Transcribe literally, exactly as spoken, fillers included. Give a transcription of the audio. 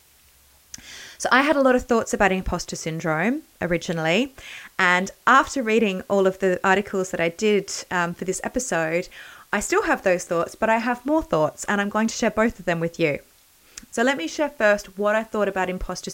So I had a lot of thoughts about imposter syndrome originally. And after reading all of the articles that I did um, for this episode, I still have those thoughts, but I have more thoughts, and I'm going to share both of them with you. So let me share first what I thought about imposter